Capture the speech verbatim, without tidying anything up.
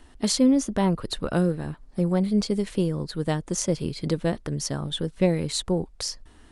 As soon as the banquets were over, they went into the fields without the city to divert themselves with various sports.